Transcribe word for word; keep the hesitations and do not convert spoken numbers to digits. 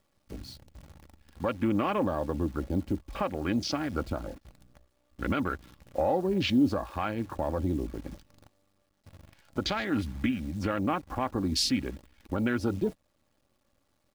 But do not allow the lubricant to puddle inside the tire. Remember, always use a high-quality lubricant. The tire's beads are not properly seated when there's a difference